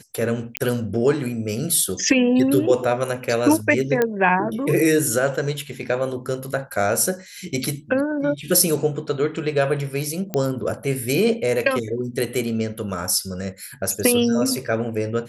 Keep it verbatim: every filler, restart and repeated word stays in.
que era um trambolho imenso que tu Sim, botava naquelas super mesas, pesado. exatamente, que ficava no canto da casa e que, e, Aham. tipo assim, o computador tu ligava de vez em quando. A T V era que Eu- era o entretenimento máximo, né? As pessoas elas Sim, ficavam vendo